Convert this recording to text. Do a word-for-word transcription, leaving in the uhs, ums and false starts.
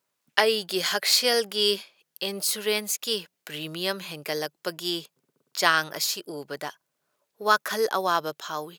ꯑꯩꯒꯤ ꯍꯛꯁꯦꯜꯒꯤ ꯏꯟꯁꯨꯔꯦꯟꯁꯀꯤ ꯄ꯭ꯔꯤꯃꯤꯌꯝ ꯍꯦꯟꯒꯠꯂꯛꯄꯒꯤ ꯆꯥꯡ ꯑꯁꯤ ꯎꯕꯗ ꯋꯥꯈꯜ ꯑꯋꯥꯕ ꯐꯥꯎꯏ꯫